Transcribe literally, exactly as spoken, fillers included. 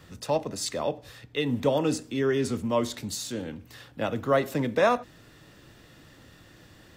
the top of the scalp in Donna's areas of most concern. Now, the great thing about